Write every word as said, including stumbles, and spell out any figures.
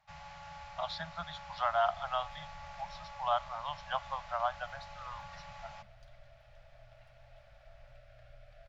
El centre disposarà en el dit curs escolar de dos llocs de treball de mestre de domiciliari.